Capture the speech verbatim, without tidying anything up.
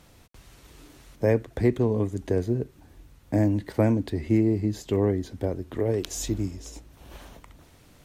They were people of the desert and clamoured to hear his stories about the great cities.